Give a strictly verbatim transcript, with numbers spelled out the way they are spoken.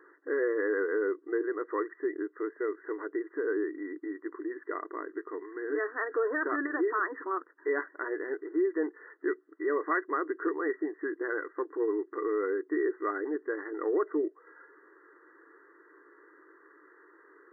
øh, medlem af Folketinget, på, som, som har deltaget i, i det politiske arbejde, vil komme med. Ja, han er gået her og blevet lidt erfaringsramt. Ja, han, han, hele den... Jo, jeg var faktisk meget bekymret i sin tid, da han, for på, på D F's vegne, da han overtog